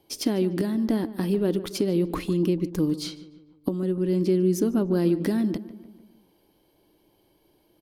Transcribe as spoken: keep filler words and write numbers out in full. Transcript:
kya Uganda ahi barikukirayo kuhinga ebitookye omuri burengyerwa izooba bwa Uganda.